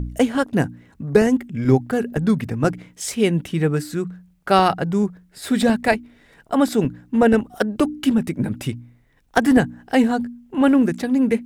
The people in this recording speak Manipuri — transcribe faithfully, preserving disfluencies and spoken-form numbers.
ꯑꯩꯍꯥꯛꯅ ꯕꯦꯡꯛ ꯂꯣꯀꯔ ꯑꯗꯨꯒꯤꯗꯃꯛ ꯁꯦꯟ ꯊꯤꯔꯕꯁꯨ ꯀꯥ ꯑꯗꯨ ꯁꯨꯖꯥ ꯀꯥꯏ ꯑꯃꯁꯨꯡ ꯃꯅꯝ ꯑꯗꯨꯛꯀꯤ ꯃꯇꯤꯛ ꯅꯝꯊꯤ, ꯑꯗꯨꯅ ꯑꯩꯍꯥꯛ ꯃꯅꯨꯡꯗ ꯆꯪꯅꯤꯡꯗꯦ ꯫